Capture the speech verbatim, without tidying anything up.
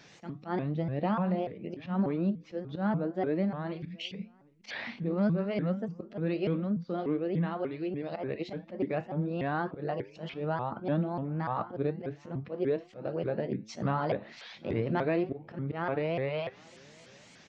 campana in generale, diciamo inizio già a alzare le mani, devono sapere i nostri ascoltatori che io non sono proprio di Napoli, quindi magari la ricetta di casa mia, quella che faceva mia nonna, potrebbe essere un po' diversa da quella tradizionale, e magari può cambiare